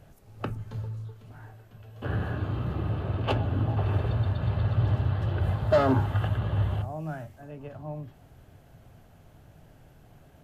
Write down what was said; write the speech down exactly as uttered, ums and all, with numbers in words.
Um, all night. I didn't get home